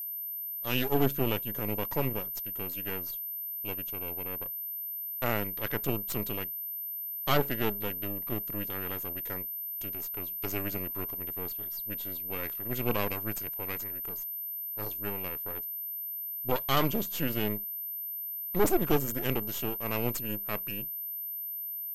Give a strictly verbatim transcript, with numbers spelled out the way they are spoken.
And you always feel like you can overcome that because you guys love each other or whatever. And like I told Sunto, like, I figured like they would go through it and realize that we can't do this because there's a reason we broke up in the first place, which is what I expect, which is what I would have written if I was writing it, because that's real life, right? But I'm just choosing, mostly because it's the end of the show and I want to be happy,